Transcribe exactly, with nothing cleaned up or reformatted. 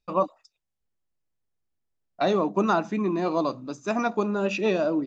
غلط. ايوه، وكنا عارفين ان هي غلط، بس احنا كنا اشقياء قوي.